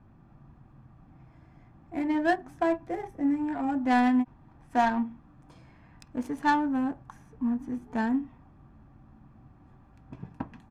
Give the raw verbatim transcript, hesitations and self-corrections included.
And it looks like this, and then you're all done. So this is how it looks once it's done.